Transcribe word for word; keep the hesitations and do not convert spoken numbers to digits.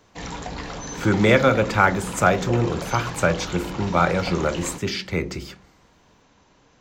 Für mehrere Tageszeitungen und Fachzeitschriften war er journalistisch tätig.